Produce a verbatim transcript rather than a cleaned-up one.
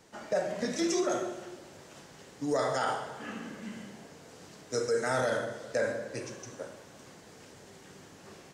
dan kejujuran. Dua K, kebenaran dan kejujuran.